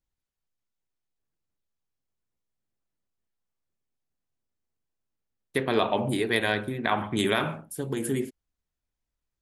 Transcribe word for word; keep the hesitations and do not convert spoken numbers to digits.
Chắc phải lộn gì ở bên ơi chứ đông nhiều lắm. Shopee Shopee